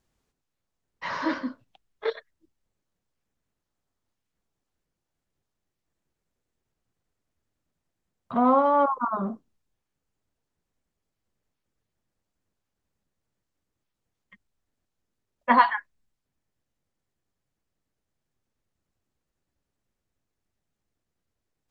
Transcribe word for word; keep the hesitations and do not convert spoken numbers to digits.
哦，那他